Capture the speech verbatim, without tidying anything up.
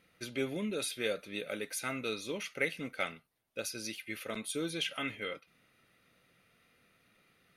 Es ist bewundernswert, wie Alexander so sprechen kann, dass es sich wie Französisch anhört.